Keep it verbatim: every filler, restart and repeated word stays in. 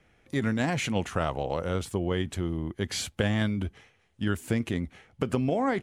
international travel as the way to expand your thinking. But the more I